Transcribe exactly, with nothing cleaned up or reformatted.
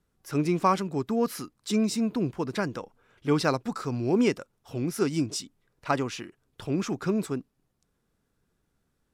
曾经发生过多次惊心动魄的战斗，留下了不可磨灭的红色印记，它就是桐树坑村。